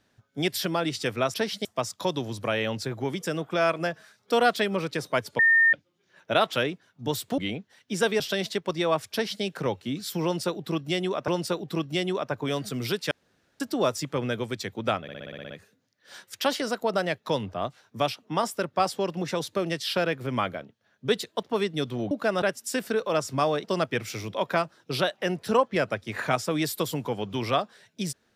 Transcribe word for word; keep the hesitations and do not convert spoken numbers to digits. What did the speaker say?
nie trzymaliście w las wcześniej pas kodów uzbrajających głowice nuklearne, to raczej możecie spać spokojnie. Raczej, bo spółki i zawiera szczęście podjęła wcześniej kroki służące utrudnieniu, atakujące utrudnieniu atakującym życia w sytuacji pełnego wycieku danych. W czasie zakładania konta wasz master password musiał spełniać szereg wymagań. Być odpowiednio długi, nabrać cyfry oraz małe, to na pierwszy rzut oka, że entropia takich haseł jest stosunkowo duża i